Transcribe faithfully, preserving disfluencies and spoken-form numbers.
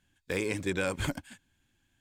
they ended up